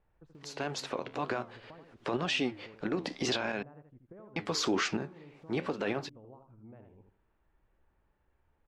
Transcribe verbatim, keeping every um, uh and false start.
Odstępstwo od Boga ponosi lud Izraela, nieposłuszny, nie poddający